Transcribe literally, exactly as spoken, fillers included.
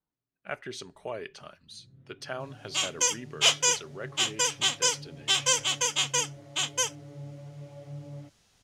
After some quiet times, the town has had a rebirth as a recreation destination.